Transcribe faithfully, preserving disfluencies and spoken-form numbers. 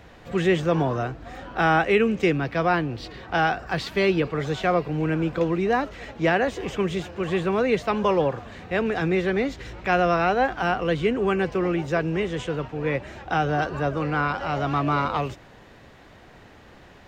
Posés de moda. Uh, era un tema que abans uh, es feia però es deixava com una mica oblidat i ara és com si es posés de moda i està en valor. Eh? A més a més, cada vegada uh, la gent ho ha naturalitzat més, això de poder uh, de, de donar uh, de mamar als